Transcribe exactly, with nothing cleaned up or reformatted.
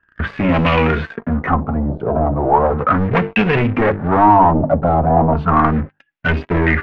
C M Os and companies around the world. And what do they get wrong about Amazon as they